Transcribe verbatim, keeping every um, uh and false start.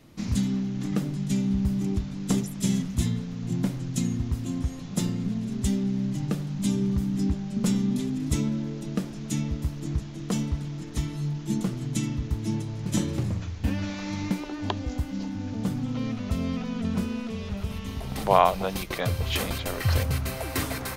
Wow, then you can change everything.